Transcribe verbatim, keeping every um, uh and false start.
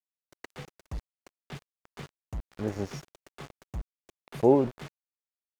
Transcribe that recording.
This is food.